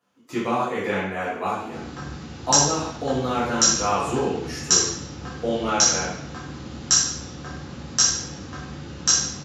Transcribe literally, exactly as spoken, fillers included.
İttiba edenler var ya, Allah onlardan razı olmuştur. Onlar da